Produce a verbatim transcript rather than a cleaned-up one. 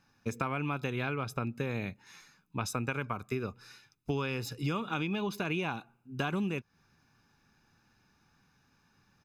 estaba el material bastante, bastante repartido. Pues yo, a mí me gustaría dar un detalle